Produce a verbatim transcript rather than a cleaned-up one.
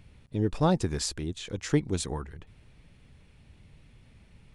In reply to this speech, a treat was ordered.